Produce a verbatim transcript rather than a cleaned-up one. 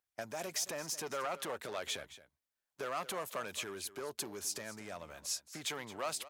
and that extends to their outdoor collection. Their outdoor furniture is built to withstand the elements, featuring rust